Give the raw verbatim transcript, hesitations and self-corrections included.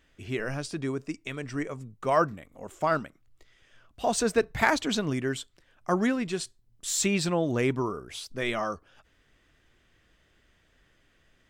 here has to do with the imagery of gardening or farming. Paul says that pastors and leaders are really just seasonal laborers. They are